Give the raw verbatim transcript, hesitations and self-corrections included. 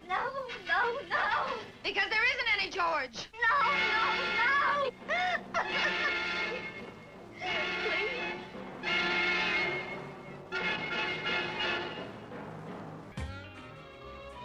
No, no, no. Because there isn't any George. No, no, no. Please.